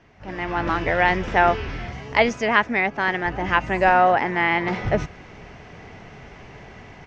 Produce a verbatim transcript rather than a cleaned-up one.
And then one longer run. So I just did a half marathon a month and a half ago, and then a